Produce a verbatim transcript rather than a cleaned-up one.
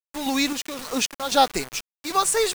evoluir os que, os que nós já temos. E vocês